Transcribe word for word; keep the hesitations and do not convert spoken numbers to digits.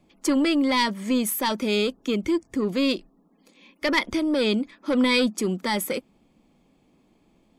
Chúng mình là Vì Sao Thế, kiến thức thú vị. Các bạn thân mến, hôm nay chúng ta sẽ